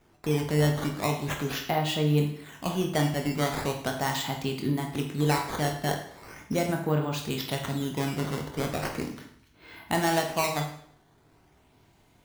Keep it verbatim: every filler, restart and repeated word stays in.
Ünnepeljük augusztus elsején, a héten pedig a szoptatás hetét ünneplik világszerte. Gyermekorvost és csecsemőgondozót kérdeztünk. Emellett hallgat